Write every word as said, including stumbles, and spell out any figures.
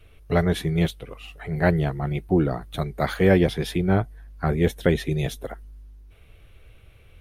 Planes siniestros, engaña, manipula, chantajea y asesina a diestra y siniestra.